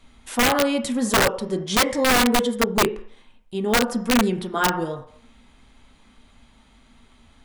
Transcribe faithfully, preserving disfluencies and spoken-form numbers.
Finally, to resort to the gentle language of the whip in order to bring him to my will.